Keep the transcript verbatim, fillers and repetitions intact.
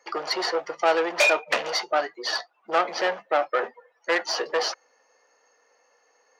It consists of the following sub-municipalities: Long Island proper, First West